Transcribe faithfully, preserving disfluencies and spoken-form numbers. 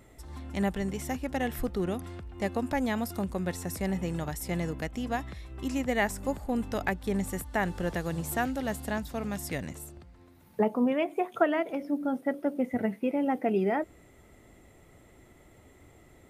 En Aprendizaje para el Futuro, te acompañamos con conversaciones de innovación educativa y liderazgo junto a quienes están protagonizando las transformaciones. La convivencia escolar es un concepto que se refiere a la calidad